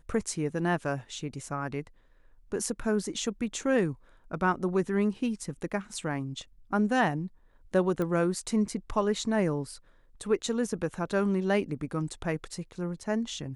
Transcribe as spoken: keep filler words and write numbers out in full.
prettier than ever, she decided. But suppose it should be true about the withering heat of the gas range. And then there were the rose-tinted polished nails, to which Elizabeth had only lately begun to pay particular attention.